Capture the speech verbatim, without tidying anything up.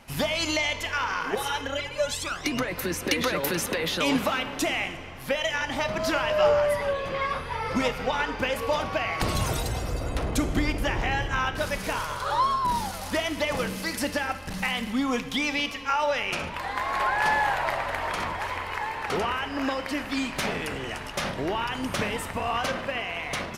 They let us, one radio show, The Breakfast Special, The Breakfast Special. Invite ten very unhappy drivers with one baseball bat to beat the hell out of a car. Then they will fix it up and we will give it away. One motor vehicle, one baseball bat.